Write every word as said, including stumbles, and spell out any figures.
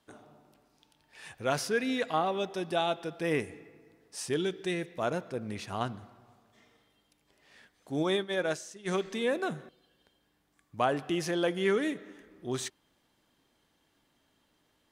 रसरी आवत जात ते सिलते परत निशान। कुएं में रस्सी होती है ना, बाल्टी से लगी हुई, उस